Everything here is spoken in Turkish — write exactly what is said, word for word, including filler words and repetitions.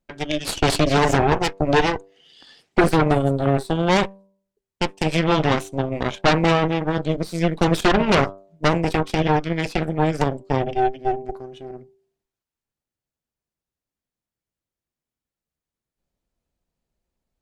bir ilişki yaşayacağı zaman hep bunları göz önüne alındırıyorsun ve hep tecrübe oluyor aslında bunlar. Ben de yani böyle duygusuz gibi konuşuyorum da ben de çok şey gördüm geçirdim, o yüzden bu kadar bilebiliyorum da konuşuyorum.